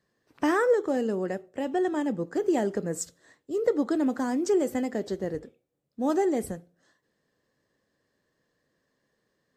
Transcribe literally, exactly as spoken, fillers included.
Pavlo கோயலோட பிரபலமான book தி alchemist. இந்த book நமக்கு அஞ்சு லெசனை கற்றுத்தருது. முதல் லெசன்,